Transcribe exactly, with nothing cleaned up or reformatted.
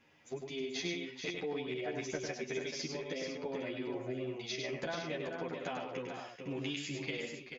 V dieci e poi a distanza di brevissimo tempo la Euro V undici. Entrambi hanno portato modifiche